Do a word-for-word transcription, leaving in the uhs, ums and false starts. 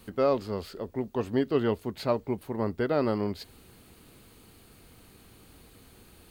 Els, els, el Club Cosmitos i el Futsal Club Formentera han anunciat